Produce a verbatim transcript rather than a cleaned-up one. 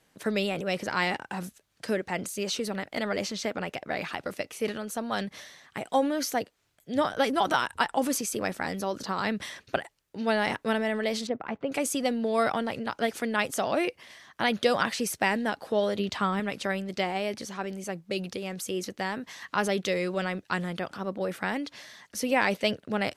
for me anyway, because I have codependency issues when I'm in a relationship and I get very hyper fixated on someone, I almost like not like not that I obviously see my friends all the time, but when I when I'm in a relationship, I think I see them more on like not, like for nights out, and I don't actually spend that quality time like during the day just having these like big D M Cs with them as I do when I'm and I don't have a boyfriend. So yeah, I think when I